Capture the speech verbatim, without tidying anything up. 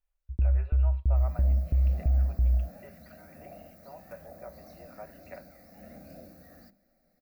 La résonance paramagnétique électronique exclut l'existence d'un intermédiaire radical.